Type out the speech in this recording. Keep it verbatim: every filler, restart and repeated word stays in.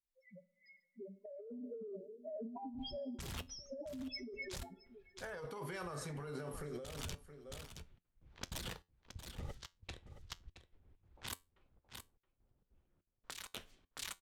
É, eu tô vendo assim, por exemplo, freelancer, freelancer.